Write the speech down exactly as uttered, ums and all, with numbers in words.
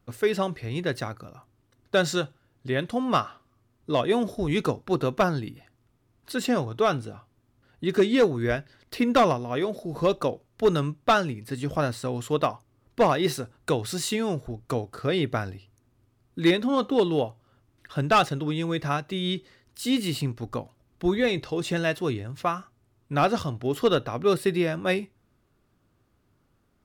非常便宜的价格了。但是联通嘛，老用户与狗不得办理。之前有个段子啊，一个业务员听到了老用户和狗不能办理这句话的时候说道，不好意思，狗是新用户，狗可以办理。联通的堕落很大程度因为它第一，积极性不够，不愿意投钱来做研发，拿着很不错的 W C D M A，